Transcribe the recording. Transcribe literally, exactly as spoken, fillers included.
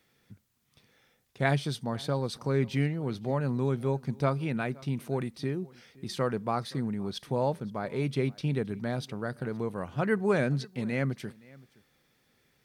Cassius Marcellus Clay Junior was born in Louisville, Kentucky in nineteen forty-two. He started boxing when he was twelve, and by age eighteen had amassed a record of over one hundred wins in amateur.